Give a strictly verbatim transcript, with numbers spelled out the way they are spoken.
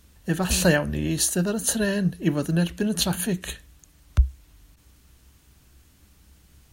Efallai awn ni i eistedd ar y trên i fod yn erbyn y traffig.